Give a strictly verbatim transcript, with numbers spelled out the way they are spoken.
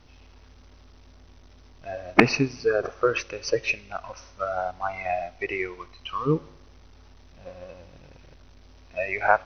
Uh, this is uh, the first uh, section of uh, my uh, video tutorial. Uh, uh, you have